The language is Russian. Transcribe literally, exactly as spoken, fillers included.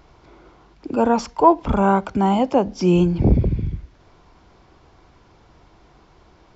гороскоп рак на этот день